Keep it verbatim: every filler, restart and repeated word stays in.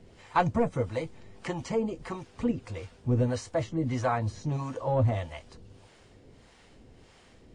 and preferably contain it completely with an especially designed snood or hairnet.